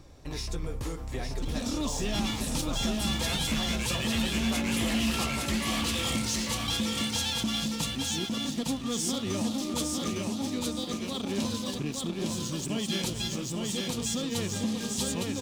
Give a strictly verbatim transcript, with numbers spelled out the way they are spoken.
Eine Stimme wirkt wie ein Geflash. Ja, ja, ja.